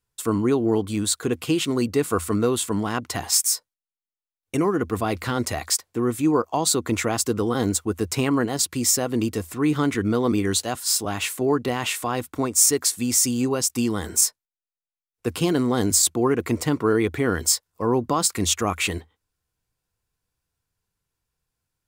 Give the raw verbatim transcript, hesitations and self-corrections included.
from real-world use could occasionally differ from those from lab tests. In order to provide context, the reviewer also contrasted the lens with the Tamron S P seventy to three hundred millimeter f four dash five point six V C U S D lens. The Canon lens sported a contemporary appearance, a robust construction,